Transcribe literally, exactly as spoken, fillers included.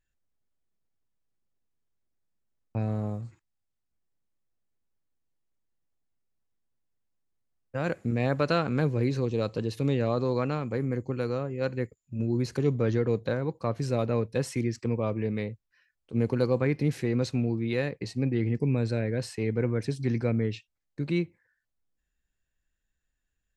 हाँ यार, मैं पता मैं वही सोच रहा था, जैसे तुम्हें याद होगा ना भाई, मेरे को लगा यार देख, मूवीज का जो बजट होता है वो काफी ज्यादा होता है सीरीज के मुकाबले में। तो मेरे को लगा भाई इतनी फेमस मूवी है, इसमें देखने को मजा आएगा, सेबर वर्सेस गिलगामेश। क्योंकि